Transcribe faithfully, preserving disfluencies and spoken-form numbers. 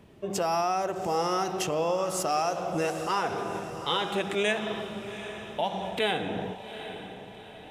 चार पांच छ सात ने आठ आठ एटले ऑक्टेन